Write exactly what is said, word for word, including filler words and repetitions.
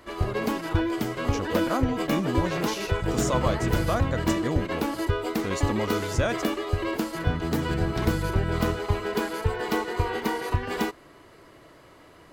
Нашу программу ты можешь тасовать их так, как тебе угодно. То есть ты можешь взять